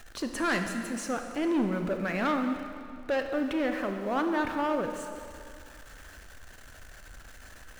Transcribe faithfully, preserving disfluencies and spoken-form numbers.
'Tis a time since I saw any room but my own, but oh dear, how long that hall is.